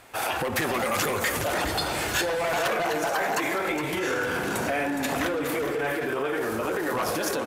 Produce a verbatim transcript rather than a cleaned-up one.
what people are going to cook. Well, what I like is I could be cooking here and really feel connected to the living room. The living room is distant.